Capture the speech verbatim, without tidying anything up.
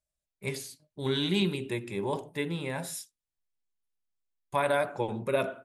Es un límite que vos tenías para comprar